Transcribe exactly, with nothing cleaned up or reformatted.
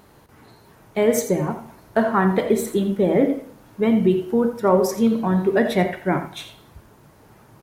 Elsewhere, a hunter is impaled when Bigfoot throws him onto a jacked branch.